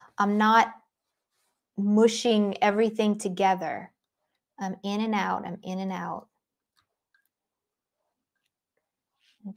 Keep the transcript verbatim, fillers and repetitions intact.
I'm not mushing everything together. I'm in and out. I'm in and out.